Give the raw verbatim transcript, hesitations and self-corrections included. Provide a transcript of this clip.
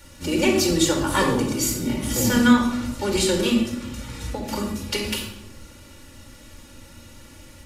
っていうね事務所があってですね、そのオーディションに送ってき